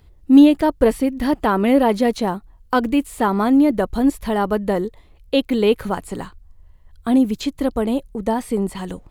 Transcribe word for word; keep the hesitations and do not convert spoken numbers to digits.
मी एका प्रसिद्ध तामीळ राजाच्या अगदीच सामान्य दफनस्थळाबद्दल एक लेख वाचला आणि विचित्रपणे उदासीन झालो.